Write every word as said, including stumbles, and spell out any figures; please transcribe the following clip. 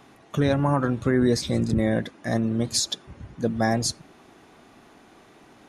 Clare Mountain previously engineered and mixed the band's